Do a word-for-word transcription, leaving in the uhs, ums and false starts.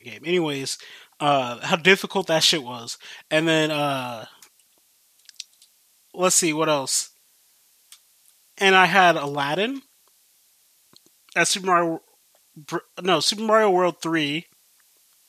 game. Anyways, uh, how difficult that shit was. And then, uh, let's see, what else? And I had Aladdin at Super Mario, no, Super Mario World three.